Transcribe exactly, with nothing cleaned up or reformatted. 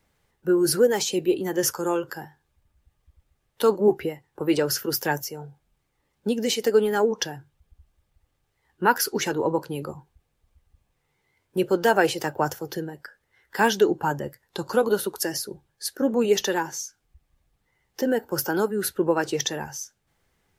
Był zły na siebie i na deskorolkę. To głupie, powiedział z frustracją. Nigdy się tego nie nauczę. Max usiadł obok niego. Nie poddawaj się tak łatwo, Tymek. Każdy upadek to krok do sukcesu. Spróbuj jeszcze raz. Tymek postanowił spróbować jeszcze raz.